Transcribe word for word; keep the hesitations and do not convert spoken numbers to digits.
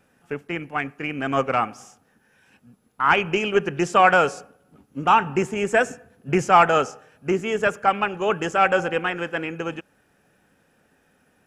fifteen point three nanograms. I deal with disorders, not diseases, disorders. Diseases come and go, disorders remain with an individual.